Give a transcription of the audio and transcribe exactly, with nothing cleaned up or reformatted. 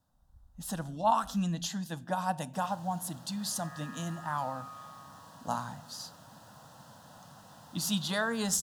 Instead of walking in the truth of God, that God wants to do something in our lives. You see, Jairus